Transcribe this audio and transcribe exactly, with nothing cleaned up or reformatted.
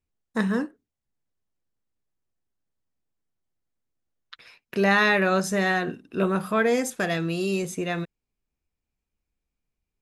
Ajá. Claro, o sea, lo mejor es para mí es ir a